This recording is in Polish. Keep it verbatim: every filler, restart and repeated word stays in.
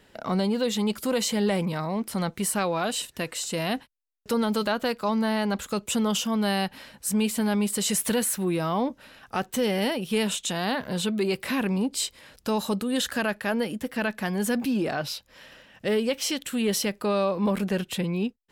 one nie dość, że niektóre się lenią, co napisałaś w tekście, to na dodatek one na przykład przenoszone z miejsca na miejsce się stresują, a ty jeszcze, żeby je karmić, to hodujesz karakany i te karakany zabijasz. Jak się czujesz jako morderczyni?